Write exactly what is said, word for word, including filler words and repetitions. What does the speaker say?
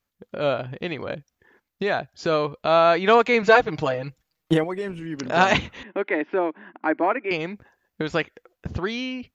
Uh, anyway. Yeah, so, uh, you know what games I've been playing? Yeah, what games have you been playing? Uh, okay, so I bought a game. It was like three